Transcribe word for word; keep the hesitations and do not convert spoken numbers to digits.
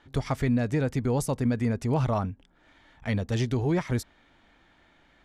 تحف نادرة بوسط مدينة وهران، أين تجده يحرص